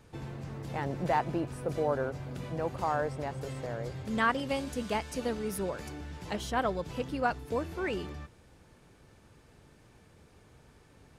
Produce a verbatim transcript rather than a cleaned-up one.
And that beats the border. No cars necessary. Not even to get to the resort. A shuttle will pick you up for free